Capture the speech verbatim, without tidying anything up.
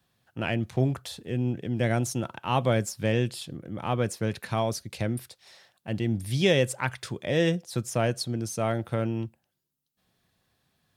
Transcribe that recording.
an einen Punkt in, in der ganzen Arbeitswelt, im Arbeitsweltchaos gekämpft, an dem wir jetzt aktuell zurzeit zumindest sagen können,